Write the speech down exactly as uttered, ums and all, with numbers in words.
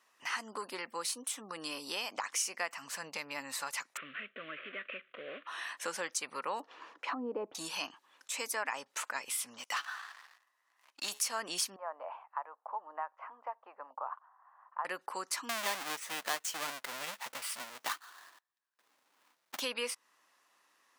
한국일보 신춘문예에 낚시가 당선되면서 작품 활동을 시작했고 소설집으로 평일의 비행, 최저 라이프가 있습니다. 이천이십 년에 아르코 문학창작기금과 아르코 청년예술가 지원 등을 받았습니다. 케이비에스